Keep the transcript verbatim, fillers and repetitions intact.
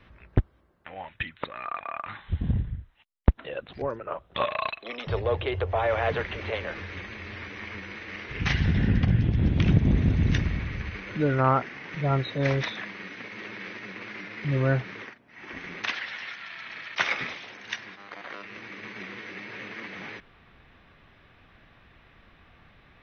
I want pizza. Yeah, it's warming up. Uh, you need to locate the biohazard container. They're not downstairs. Anywhere.